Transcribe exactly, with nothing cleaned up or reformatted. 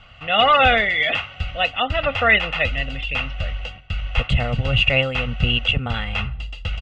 No! Like, I'll have a frozen Coke, no, the machine's broken. The terrible Australian, Beej your mine.